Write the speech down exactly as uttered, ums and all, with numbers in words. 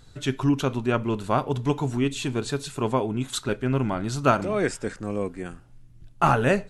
klucza do Diablo dwa, odblokowuje ci się wersja cyfrowa u nich w sklepie normalnie za darmo. To jest technologia. Ale